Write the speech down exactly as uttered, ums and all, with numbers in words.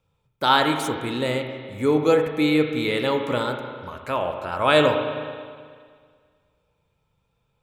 तारीख सोंपिल्लें योगर्ट पेय पियेल्या उपरांत म्हाका ओंकारो आयलो.